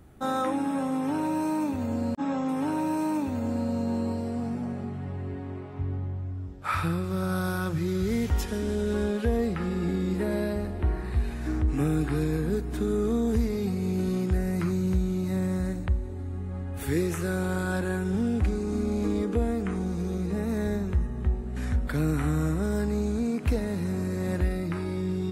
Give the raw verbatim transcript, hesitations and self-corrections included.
हवा भी चल रही है मगर तू ही नहीं है, फिजा रंगी बनी है कहानी कह